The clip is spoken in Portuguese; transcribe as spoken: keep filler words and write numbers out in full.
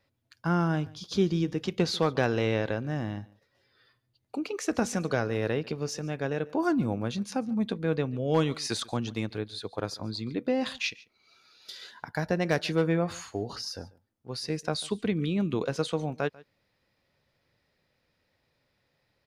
Ai, que querida, que pessoa galera, né? Com quem que você tá sendo galera aí que você não é galera porra nenhuma? A gente sabe muito bem o demônio que se esconde dentro aí do seu coraçãozinho. Liberte. A carta negativa veio à força. Você está suprimindo essa sua vontade